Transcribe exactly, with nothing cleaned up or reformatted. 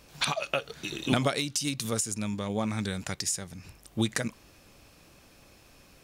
How, uh, number eighty-eight verses number one hundred thirty-seven. We can